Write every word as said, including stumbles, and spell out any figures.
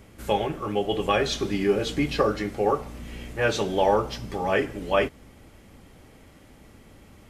phone or mobile device with a U S B charging port. It has a large, bright, white